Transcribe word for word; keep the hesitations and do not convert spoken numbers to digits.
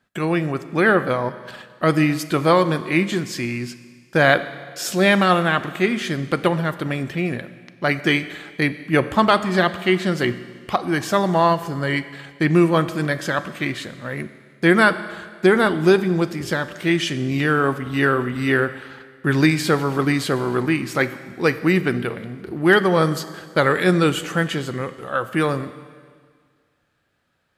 going with Laravel are these development agencies that slam out an application but don't have to maintain it. Like they, they you know, pump out these applications, they they sell them off, and they, they move on to the next application, right? They're not they're not living with these applications year over year over year, release over release over release, like like we've been doing. We're the ones that are in those trenches and are feeling